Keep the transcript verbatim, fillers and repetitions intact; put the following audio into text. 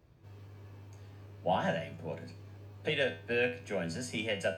Why are they important? Peter Burke joins us. He heads up